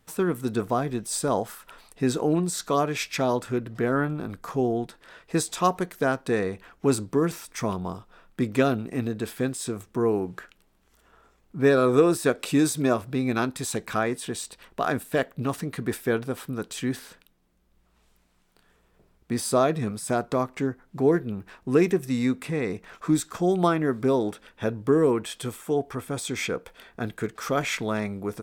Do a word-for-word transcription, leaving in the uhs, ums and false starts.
author of The Divided Self, his own Scottish childhood barren and cold, his topic that day was birth trauma, begun in a defensive brogue. There are those that accuse me of being an anti-psychiatrist, but in fact nothing could be further from the truth. Beside him sat Doctor Gordon, late of the U K, whose coal miner build had burrowed to full professorship and could crush Lang with